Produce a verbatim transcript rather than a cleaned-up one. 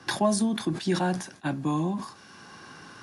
Trois autres pirates à bord